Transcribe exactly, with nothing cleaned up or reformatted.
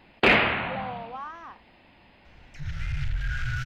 ฮัลโหลว่า